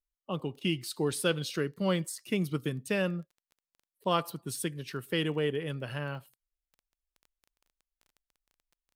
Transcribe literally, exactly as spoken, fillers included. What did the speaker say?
Uncle Keeg scores seven straight points. Kings within ten. Fox with the signature fadeaway to end the half.